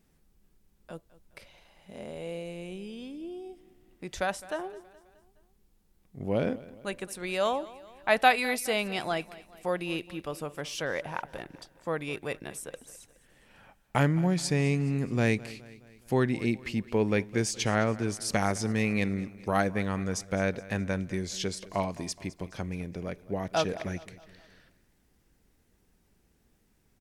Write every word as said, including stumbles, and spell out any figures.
Okay. We trust them? What? Like it's real? I thought you were saying it like forty-eight people, so for sure it happened. forty-eight witnesses. I'm more saying like forty-eight people, like this child is spasming and writhing on this bed, and then there's just all these people coming in to like watch okay. it like